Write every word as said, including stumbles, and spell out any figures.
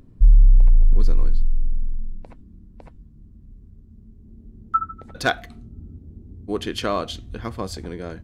What was that noise? Attack. Watch it charge. How fast is it going to go?